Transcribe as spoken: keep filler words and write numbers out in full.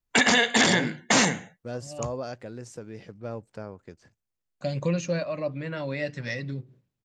بس فهو اه، بقى كان لسه بيحبها وبتاع وكده. كان كل شويه يقرب منها وهي تبعده.